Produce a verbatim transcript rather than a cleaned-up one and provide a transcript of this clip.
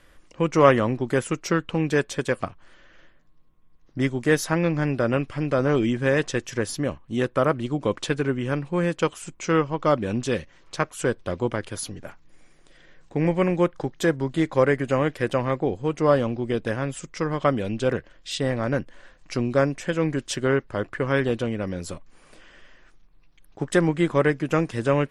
호주와 영국의 수출 통제 체제가 미국에 상응한다는 판단을 의회에 제출했으며 이에 따라 미국 업체들을 위한 호혜적 수출 허가 면제에 착수했다고 밝혔습니다. 국무부는 곧 국제무기거래규정을 개정하고 호주와 영국에 대한 수출 허가 면제를 시행하는 중간 최종 규칙을 발표할 예정이라면서 국제무기거래규정 개정을